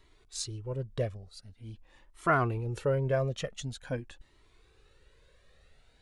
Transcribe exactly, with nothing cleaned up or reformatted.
"See, what a devil," said he, frowning and throwing down the Chechen's coat.